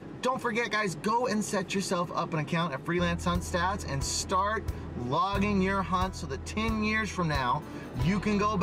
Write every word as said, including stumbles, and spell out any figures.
Don't forget, guys, go and set yourself up an account at Freelance Hunt Stats and start logging your hunt so that ten years from now, you can go back